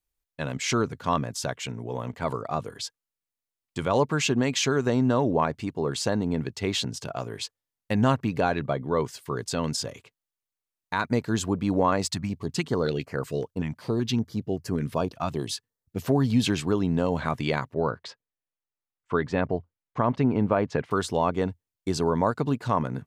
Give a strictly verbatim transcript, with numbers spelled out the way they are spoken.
and I'm sure the comment section will uncover others. Developers should make sure they know why people are sending invitations to others and not be guided by growth for its own sake. App makers would be wise to be particularly careful in encouraging people to invite others before users really know how the app works. For example, prompting invites at first login is a remarkably common